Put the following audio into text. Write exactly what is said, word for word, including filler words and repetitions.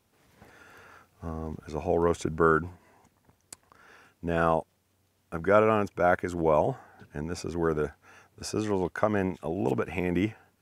um, as a whole roasted bird. Now, I've got it on its back as well, and this is where the, the scissors will come in a little bit handy